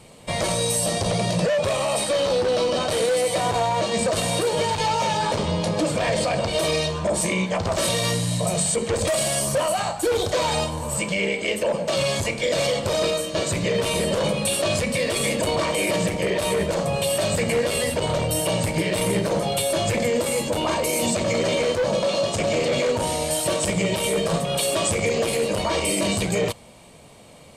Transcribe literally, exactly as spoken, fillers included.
Eu gosto da nega, dos pés, vai, mãozinha pra baixo o pescoço, pra lá, ziquiriquito, ziquiriquito, ziquiriquito, ziquiriquito, Maria, ziquiriquito, ziquiriquito, ziquiriquito, ziquiriquito, Maria, ziquiriquito, ziquiriquito, ziquiriquito, ziquiriquito, Maria, ziquiriquito.